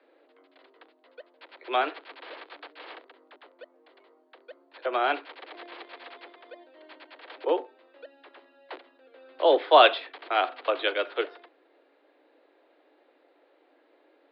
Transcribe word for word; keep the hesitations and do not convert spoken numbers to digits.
Come on. Come on. Whoa. Oh, fudge. Ah, fudge, I got hurt.